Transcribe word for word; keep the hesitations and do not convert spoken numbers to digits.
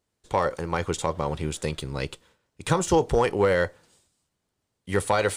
part, and Mike was talking about when he was thinking, like, it comes to a point where your fight or